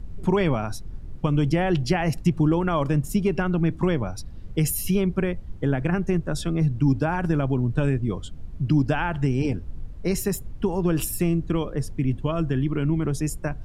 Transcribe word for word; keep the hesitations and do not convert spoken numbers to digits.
pruebas, cuando ya él ya estipuló una orden, sigue dándome pruebas. Es siempre, la gran tentación es dudar de la voluntad de Dios, dudar de Él. Ese es todo el centro espiritual del libro de Números, esta